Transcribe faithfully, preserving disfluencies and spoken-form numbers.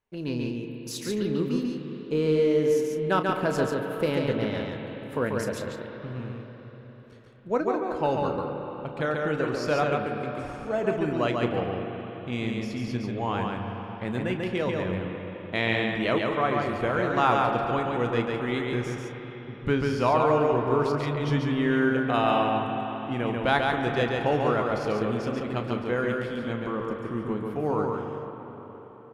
A streaming movie is not because of fan demand for any such thing. Mm-hmm. What about Culber, a character that was set up and incredibly likable in season one, and then they kill him, and the outcry is very loud to the point where they create this bizarro reverse-engineered, um, you know, back from the dead Culber episode, and he suddenly becomes a very key member of the crew going forward.